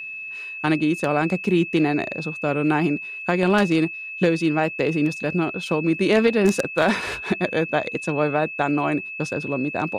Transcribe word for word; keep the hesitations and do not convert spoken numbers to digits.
Ainakin itse olen aika kriittinen, suhtaudun näihin kaikenlaisiin löysiin väitteisiin, just että no show me the evidence, että, että et sä voi väittää noin, jos ei sulla ole mitään